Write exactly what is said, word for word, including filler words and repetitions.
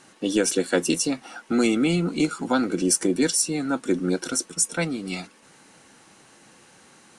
Если хотите, мы имеем их в английской версии на предмет распространения.